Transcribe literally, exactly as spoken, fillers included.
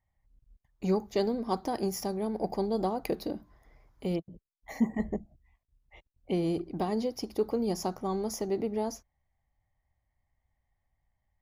Yok canım, hatta Instagram o konuda daha kötü. E, e, Bence TikTok'un yasaklanma sebebi biraz